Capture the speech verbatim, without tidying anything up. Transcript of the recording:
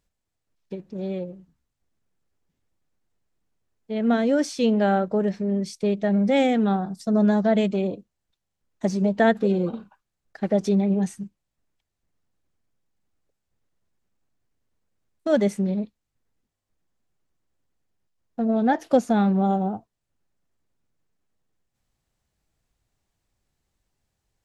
てて、で、まあ、両親がゴルフしていたので、まあ、その流れで始めたっていう形になります。そうですね。あの、夏子さんは、